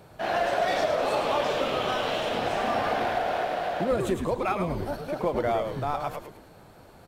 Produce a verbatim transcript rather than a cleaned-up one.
O Lance ficou bravo, mano. Ficou bravo. Tá?